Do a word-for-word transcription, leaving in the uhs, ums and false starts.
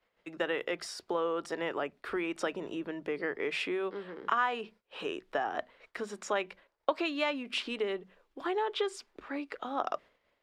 that it explodes and it like creates like an even bigger issue. Mm-hmm. I hate that because it's like, okay, yeah, you cheated. Why not just break up?